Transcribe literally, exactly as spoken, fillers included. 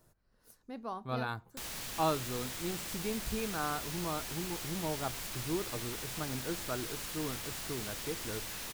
Bon, voilà. Ja. Also, zu dem Thema Humor, Humor, Humor gesucht, also ich meine, ich, weil ich so, ich so, das geht los.